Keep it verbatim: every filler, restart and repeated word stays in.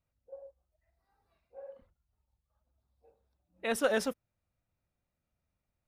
Eso, eso